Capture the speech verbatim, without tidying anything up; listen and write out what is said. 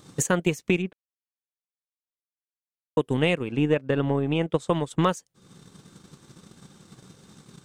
es antiespíritu. Cotunero y líder del movimiento Somos Más,